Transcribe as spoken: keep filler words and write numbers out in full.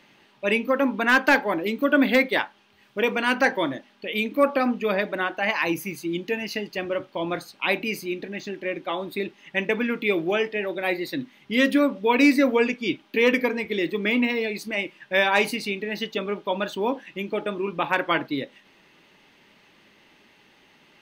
और इंकोटर्म बनाता कौन है? इंकोटर्म है क्या और ये बनाता कौन है? तो इंकोटर्म जो है बनाता है ICC, international chamber of commerce, ITC, international trade council, and WTO, world trade organisation. ये जो बॉडीज है वर्ल्ड की ट्रेड करने के लिए जो मेन है, इसमें ICC, international chamber of commerce, वो इंकोटर्म रूल बाहर पाड़ती है।